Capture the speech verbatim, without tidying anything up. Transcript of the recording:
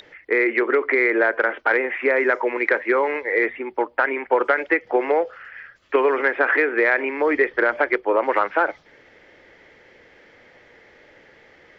eh, yo creo que la transparencia y la comunicación es import- tan importante como todos los mensajes de ánimo y de esperanza que podamos lanzar.